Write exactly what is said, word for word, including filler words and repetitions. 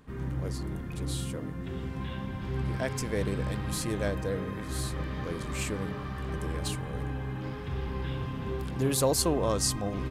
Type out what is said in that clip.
Let's just show you. You activate it, and you see that there is a laser shooting at the asteroid. There's also a small